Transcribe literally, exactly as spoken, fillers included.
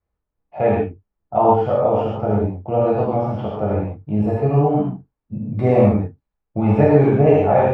حلو. او ش... او شابترين، كل واحد ياخد مثلا شابترين يذاكرهم جامد، ويذاكر الباقي عادي.